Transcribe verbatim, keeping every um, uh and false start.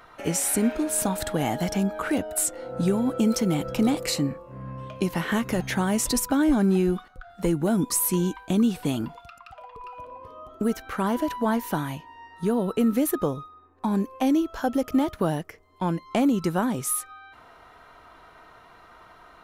is simple software that encrypts your internet connection. If a hacker tries to spy on you, they won't see anything. With private Wi-Fi, you're invisible on any public network, on any device.